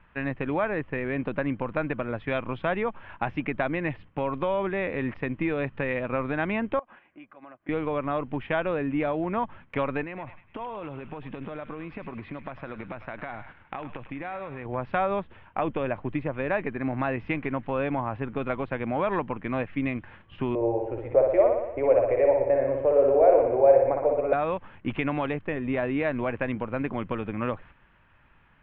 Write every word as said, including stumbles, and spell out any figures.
en este lugar, este evento tan importante para la ciudad de Rosario, así que también es por doble el sentido de este reordenamiento, y como nos pidió el gobernador Puyaro del día uno, que ordenemos todos los depósitos en toda la provincia, porque si no pasa lo que pasa acá, autos tirados, desguazados, autos de la Justicia Federal, que tenemos más de cien que no podemos hacer que otra cosa que moverlo porque no definen su, su situación, y bueno, queremos que estén en un solo lugar, un lugar más controlado y que no molesten el día a día en lugares tan importantes como el Polo Tecnológico.